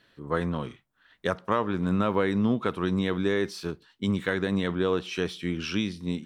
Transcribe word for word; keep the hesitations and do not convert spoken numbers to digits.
войной и отправлены на войну, которая не является и никогда не являлась частью их жизни.